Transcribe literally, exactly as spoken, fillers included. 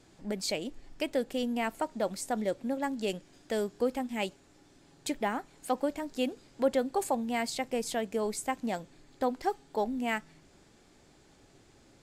binh sĩ kể từ khi Nga phát động xâm lược nước láng giềng từ cuối tháng hai. Trước đó, vào cuối tháng chín, Bộ trưởng Quốc phòng Nga Sergei Shoigu xác nhận tổn thất của Nga